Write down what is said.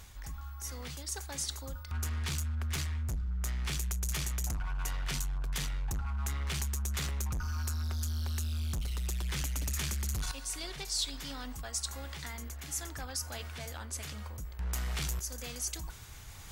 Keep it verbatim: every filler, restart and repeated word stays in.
So here's the first code. It's a little bit streaky on first coat and this one covers quite well on second coat. So there is two